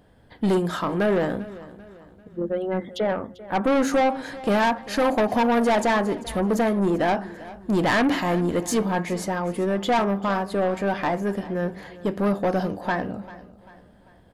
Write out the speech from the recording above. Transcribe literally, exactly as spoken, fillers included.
领航的人，我觉得应该是这样，而不是说给他生活框框架架子全部在你的你的安排你的计划之下，我觉得这样的话就这个孩子可能也不会活得很快乐。